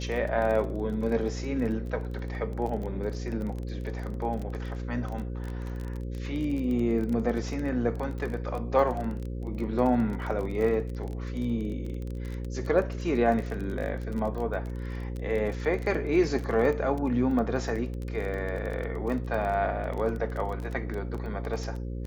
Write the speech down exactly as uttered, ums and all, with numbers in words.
شقة، والمدرسين اللي انت كنت بتحبهم والمدرسين اللي ما كنتش بتحبهم وبتخاف منهم، في المدرسين اللي كنت بتقدرهم وتجيب لهم حلويات، وفي ذكريات كتير يعني في ال- في الموضوع ده. آه، فاكر ايه ذكريات اول يوم مدرسة ليك آه، وانت والدك او والدتك بيودوك المدرسة؟